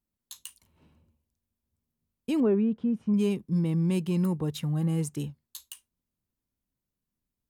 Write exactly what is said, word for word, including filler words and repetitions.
Ị nwere ike itinye mmemme gị n'ụbọchị Wenesde.